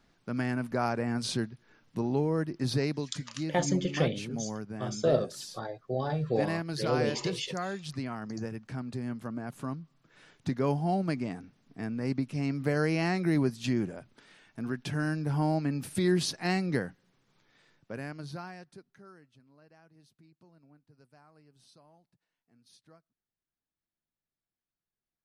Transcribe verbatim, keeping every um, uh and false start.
The man of God answered, The Lord is able to give Passenger you much more than this. Then Amaziah discharged the army that had come to him from Ephraim to go home again, and they became very angry with Judah and returned home in fierce anger. But Amaziah took courage and led out his people and went to the valley of Salt and struck